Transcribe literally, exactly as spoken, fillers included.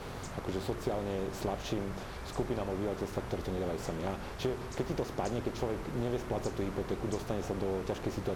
akože sociálne slabším skupinám obyvateľstva, ktoré to nedávajú sami. Čiže keď ti to spadne, keď človek nevie splácať tú hypotéku, dostane sa do ťažkej situácie